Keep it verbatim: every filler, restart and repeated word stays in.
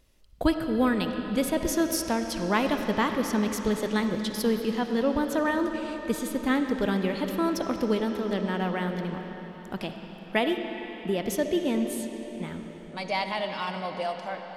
Quick warning, this episode starts right off the bat with some explicit language, so if you have little ones around, this is the time to put on your headphones or to wait until they're not around anymore. Okay, ready? The episode begins now. My dad had an automobile park